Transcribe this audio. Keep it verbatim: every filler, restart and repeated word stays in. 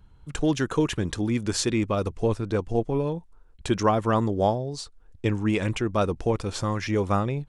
You've told your coachman to leave the city by the Porta del Popolo, to drive around the walls, and re-enter by the Porta San Giovanni?